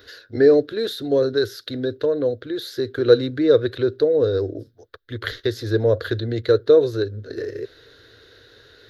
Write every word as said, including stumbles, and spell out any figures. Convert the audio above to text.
Mais en plus, moi, de- ce qui m'étonne en plus, c'est que la Libye, avec le temps, euh, ou plus précisément après deux mille quatorze,